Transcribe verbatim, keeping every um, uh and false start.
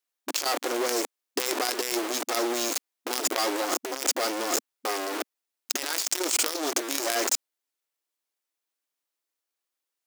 chopping away day by day, week by week, month by month, month by month. Um, and I still struggle with the beat hacks.